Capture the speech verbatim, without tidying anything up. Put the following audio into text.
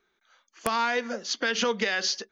five special guests